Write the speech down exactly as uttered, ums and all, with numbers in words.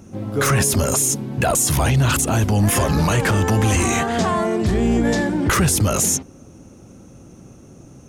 Christmas, das Weihnachtsalbum von Michael Bublé. Christmas.